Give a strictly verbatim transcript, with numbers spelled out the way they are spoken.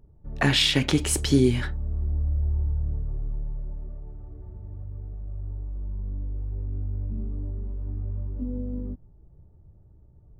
À chaque expire,